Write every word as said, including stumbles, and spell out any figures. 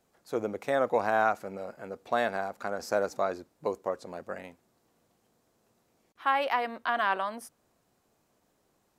So the mechanical half and the, and the plant half kind of satisfies both parts of my brain. Hi, I'm Anna Alons.